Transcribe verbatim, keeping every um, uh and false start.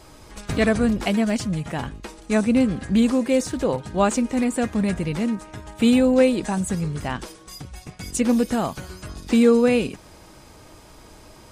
여러분 안녕하십니까? 여기는 미국의 수도 워싱턴에서 보내드리는 브이오에이 방송입니다. 지금부터 브이오에이